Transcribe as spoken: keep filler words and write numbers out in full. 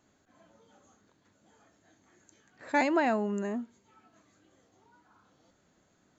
хай моя умная